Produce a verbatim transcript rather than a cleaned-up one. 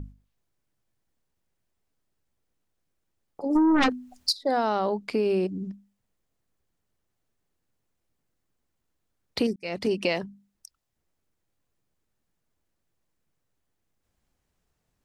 ओह अच्छा, ओके। ठीक है, ठीक है।